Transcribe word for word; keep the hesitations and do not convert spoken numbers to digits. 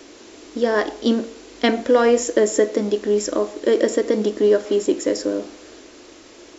ya im~ employs a certain degrees of a a certain degree of physics as well